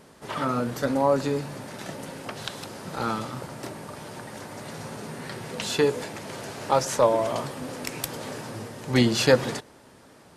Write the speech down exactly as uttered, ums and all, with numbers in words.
uh, technology, uh, chip, also uh, V chip.